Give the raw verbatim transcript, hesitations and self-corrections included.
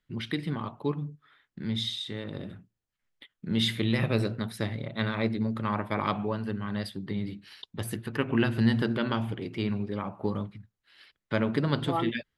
مشكلتي مع الكورة مش مش في اللعبة ذات نفسها. يعني أنا عادي ممكن أعرف ألعب وأنزل مع ناس والدنيا دي، بس الفكرة كلها في إن أنت تجمع فرقتين وتلعب كورة وكده. فلو كده ما تشوف لي طبعا.